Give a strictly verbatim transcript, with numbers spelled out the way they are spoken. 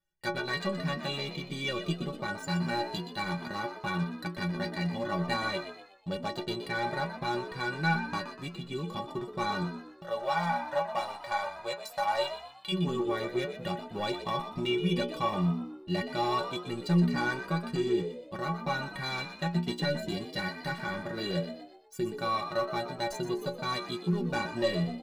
กับหลายช่องทางกันเลยทีเดียวที่คุณผู้ฟังสามารถติดตามรับฟังกับทางรายการของเราได้ไม่ว่าจะเป็นการรับฟังทางหน้าปัดวิทยุของคุณผู้ฟังหรือว่ารับฟังทางเว็บไซต์ที่ ดับเบิลยู ดับเบิลยู ดับเบิลยู ดอท voice of navy ดอท คอม และก็อีกหนึ่งช่องทางก็คือรับฟังทางแอปพลิเคชันเสียงจากทหารเรือซึ่งก็รับฟังกันแบบสะดวกสบายอีกรูปแบบหนึ่ง